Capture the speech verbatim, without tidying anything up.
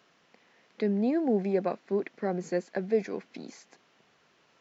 the new movie about food promises a visual feast